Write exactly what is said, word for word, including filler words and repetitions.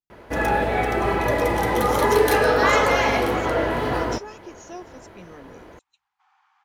The track itself has been removed.